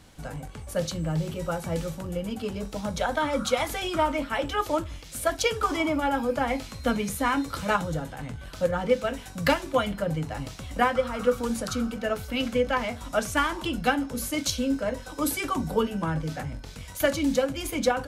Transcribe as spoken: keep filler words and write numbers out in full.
है। सचिन राधे के पास हाइड्रोफोन लेने के लिए पहुंच जाता है। जैसे ही राधे हाइड्रोफोन सचिन को देने वाला होता है तभी सैम खड़ा हो जाता है और राधे पर गन पॉइंट कर देता है। राधे हाइड्रोफोन सचिन की तरफ फेंक देता है और सैम की गन उससे छीनकर उसी को गोली मार देता है। सचिन जल्दी से जाकर